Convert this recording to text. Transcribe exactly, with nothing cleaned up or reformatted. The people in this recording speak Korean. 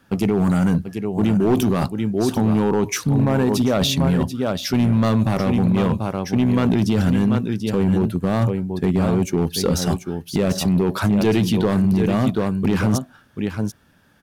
하기를 원하는 우리 모두가 성령으로 충만해지게 하시며 주님만 바라보며 주님만 의지하는 저희 모두가 되게 하여 주옵소서. 이 아침도 간절히 기도합니다. 우리 한 우리 한